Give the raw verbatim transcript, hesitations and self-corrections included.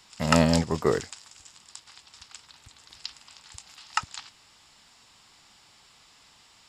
And we're good.